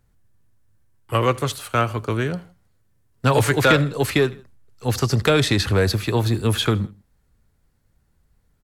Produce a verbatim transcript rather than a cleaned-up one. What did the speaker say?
Maar wat was de vraag ook alweer? Nou, of, of, of, daar... je, of, je, of dat een keuze is geweest. Of, je, of, of een soort